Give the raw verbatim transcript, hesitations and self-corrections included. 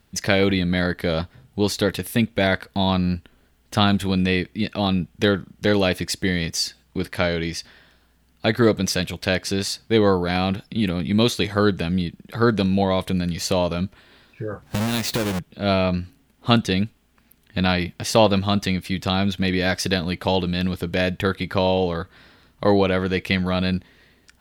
Coyote America will start to think back on times when they on their their life experience with coyotes. I grew up in Central Texas. They were around. You know, you mostly heard them. You heard them more often than you saw them. Sure. And then I started um, hunting, and I, I saw them hunting a few times. Maybe accidentally called them in with a bad turkey call or or whatever. They came running.